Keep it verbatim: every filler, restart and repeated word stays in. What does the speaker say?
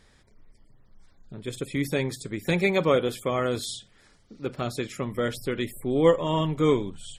And just a few things to be thinking about as far as the passage from verse thirty-four on goes.